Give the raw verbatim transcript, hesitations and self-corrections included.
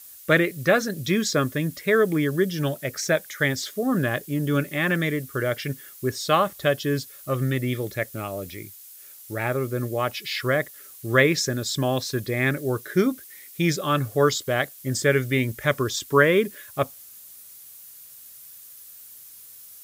but it doesn't do something terribly original except transform that into an animated production with soft touches of medieval technology. Rather than watch Shrek race in a small sedan or coupe, he's on horseback instead of being pepper sprayed. A